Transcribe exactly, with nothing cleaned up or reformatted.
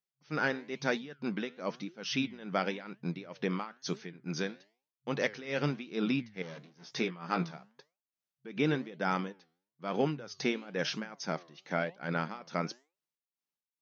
einen detaillierten Blick auf die verschiedenen Varianten, die auf dem Markt zu finden sind, und erklären, wie Elite Hair dieses Thema handhabt. Beginnen wir damit, warum das Thema der Schmerzhaftigkeit einer Haartransplantation